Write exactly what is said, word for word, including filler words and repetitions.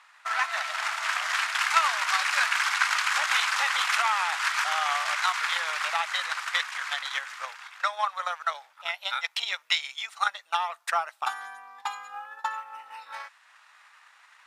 Oh, my goodness. Let me, let me try uh, a number here that I did in a picture many years ago. No one will ever know. In, in the key of D. You've hunted and I'll try to find it.